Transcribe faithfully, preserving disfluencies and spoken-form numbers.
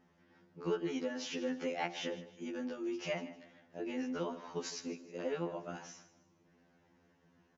Good leaders shouldn't take action, even though we can, against those who speak ill of us.